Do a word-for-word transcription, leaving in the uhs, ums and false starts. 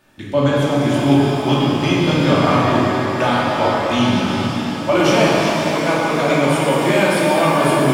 E Palmeiras conquistou outro bicampeonato da Copinha. Valeu, gente. Obrigado pelo carinho da sua audiência.